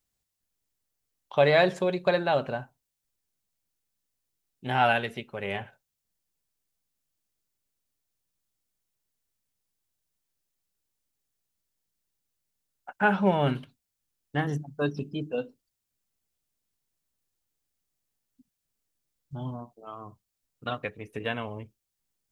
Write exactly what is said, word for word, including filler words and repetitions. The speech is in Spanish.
Corea del Sur, ¿y cuál es la otra? No, dale, sí, Corea. Ajón. No, si están todos chiquitos. No, no. No, qué triste, ya no voy.